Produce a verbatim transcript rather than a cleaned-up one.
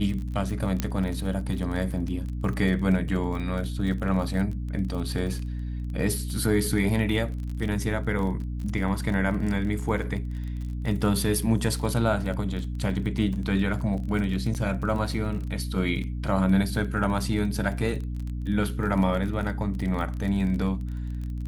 Y básicamente con eso era que yo me defendía. Porque, bueno, yo no estudié programación, entonces es, soy, estudié ingeniería financiera, pero digamos que no, era, no es mi fuerte. Entonces muchas cosas las hacía con ChatGPT. Entonces yo era como, bueno, yo sin saber programación, estoy trabajando en esto de programación. ¿Será que los programadores van a continuar teniendo